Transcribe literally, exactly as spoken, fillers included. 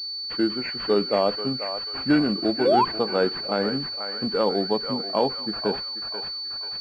Böhmische Soldaten fielen in Oberösterreich ein und eroberten auch die Festung.